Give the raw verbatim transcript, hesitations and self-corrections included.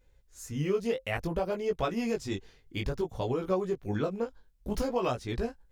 CEO যে এত টাকা নিয়ে পালিয়ে গেছে এটা তো খবরের কাগজে পড়লাম না। কোথায় বলা আছে এটা?